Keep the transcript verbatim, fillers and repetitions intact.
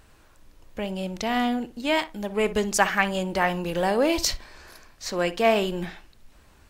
Bring him down, yeah, and the ribbons are hanging down below it. So again,